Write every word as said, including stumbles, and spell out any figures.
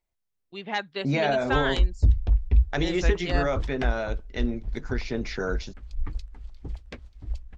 we've had this yeah, many signs. Well, I mean, you said like, you yeah. grew up in a in the Christian church.